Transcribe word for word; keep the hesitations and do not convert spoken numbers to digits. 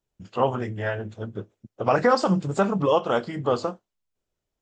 ترافلنج يعني بتحب. طب على كده اصلا كنت بتسافر بالقطر اكيد بقى صح؟